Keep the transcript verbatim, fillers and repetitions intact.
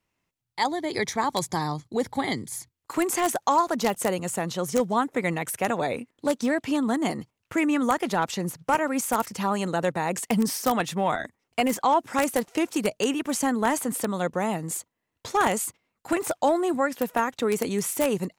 Elevate your travel style with Quince. Quince has all the jet-setting essentials you'll want for your next getaway, like European linen, premium luggage options, buttery soft Italian leather bags, and so much more. And is all priced at fifty to eighty percent less than similar brands. Plus, Quince only works with factories that use safe and